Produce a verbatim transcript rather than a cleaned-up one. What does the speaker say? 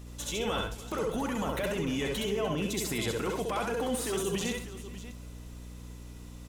Estima? Procure uma academia que realmente esteja preocupada com seus objetivos.